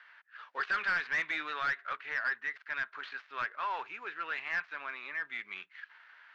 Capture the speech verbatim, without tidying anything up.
Or sometimes maybe we're like, okay, our dick's going to push us to like, oh, he was really handsome when he interviewed me.